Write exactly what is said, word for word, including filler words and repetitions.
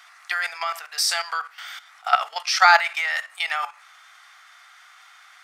during the month of December. Uh, we'll try to get, you know,